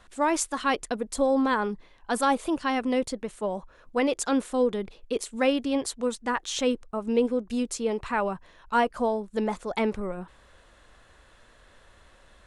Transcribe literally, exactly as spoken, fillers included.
thrice the height of a tall man, as I think I have noted before. When it unfolded, its radiance was that shape of mingled beauty and power I call the Metal Emperor.